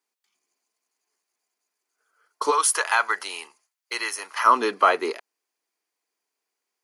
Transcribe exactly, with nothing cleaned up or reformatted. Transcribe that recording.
Close to Aberdeen, it is impounded by the